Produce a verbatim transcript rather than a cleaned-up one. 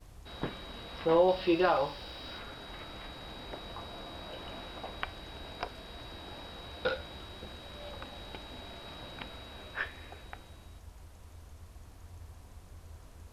So off you go.